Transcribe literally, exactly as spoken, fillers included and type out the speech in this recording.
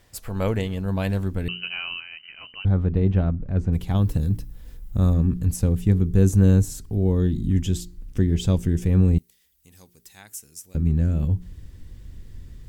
it's promoting and remind everybody I have a day job as an accountant. Um, and so if you have a business or you're just for yourself or your family need help with taxes, let me know.